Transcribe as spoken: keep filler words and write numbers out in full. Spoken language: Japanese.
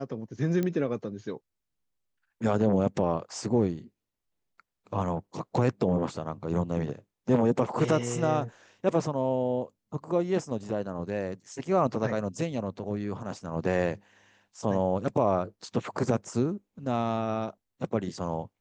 と思って全然見てなかったんですよ。いや、でもやっぱすごい、あの、かっこええと思いました。なんかいろんな意味で。でもやっぱ複雑な、ええやっぱその、徳川家康の時代なので、関ヶ原の戦いの前夜のという話なので、そはい。の、やっぱちょっと複雑な、やっぱりその、